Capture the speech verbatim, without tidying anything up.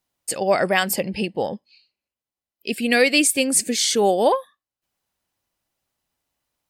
or around certain people. If you know these things for sure,